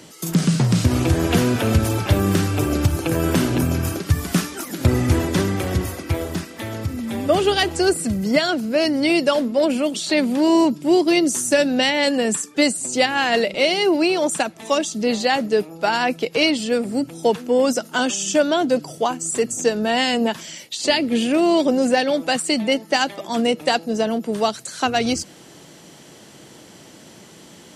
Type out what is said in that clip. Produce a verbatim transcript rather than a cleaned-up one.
Bonjour à tous, bienvenue dans Bonjour chez vous pour une semaine spéciale. Et oui, on s'approche déjà de Pâques et je vous propose un chemin de croix cette semaine. Chaque jour, nous allons passer d'étape en étape, nous allons pouvoir travailler